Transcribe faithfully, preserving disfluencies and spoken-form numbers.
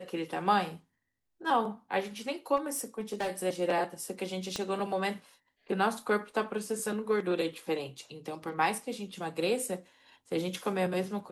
daquele tamanho? Não, a gente nem come essa quantidade exagerada, só que a gente chegou no momento que o nosso corpo está processando gordura diferente. Então, por mais que a gente emagreça, se a gente comer a mesma